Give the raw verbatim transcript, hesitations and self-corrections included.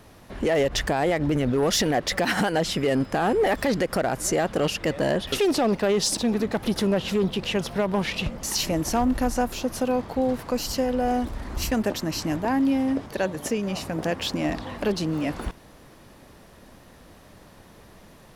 Jajeczka, jakby nie było, szyneczka na święta, jakaś dekoracja troszkę też. Święconka jest w kaplicy na święcie ksiądz proboszcz. Święconka zawsze co roku w kościele, świąteczne śniadanie, tradycyjnie, świątecznie, rodzinnie.